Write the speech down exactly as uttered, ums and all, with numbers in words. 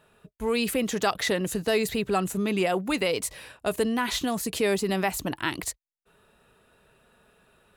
brief introduction for those people unfamiliar with it of the National Security and Investment Act.